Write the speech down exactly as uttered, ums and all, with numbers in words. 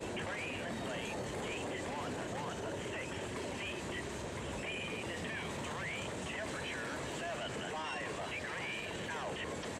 Train lane eight one one six feet. Speed two three. Temperature seven five degrees out.